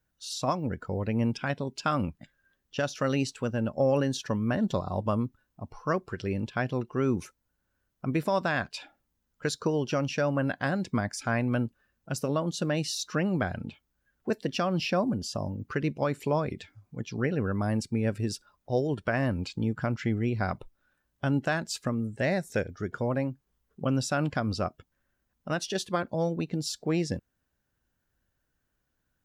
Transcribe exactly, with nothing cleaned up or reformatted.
song recording entitled Tongue, just released with an all-instrumental album appropriately entitled Groove. And before that, Chris Cool, John Showman and Max Heinemann as the Lonesome Ace String Band, with the John Showman song Pretty Boy Floyd, which really reminds me of his old band, New Country Rehab. And that's from their third recording, When the Sun Comes Up. And that's just about all we can squeeze in.